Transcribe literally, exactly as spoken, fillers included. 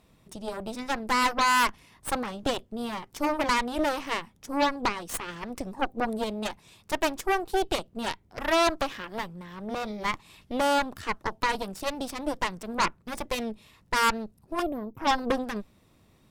ทีเดียวดิฉันจำได้ว่าสมัยเด็กเนี่ยช่วงเวลานี้เลยค่ะช่วงบ่ายสามถึงหกโมงเย็นเนี่ยจะเป็นช่วงที่เด็กเนี่ยเริ่มไปหาแหล่งน้ำเล่นและเริ่มขับออกไปอย่างเช่นดิฉันอยู่ต่างจังหวัดน่าจะเป็นตามห้วยหนองคลองบึงต่าง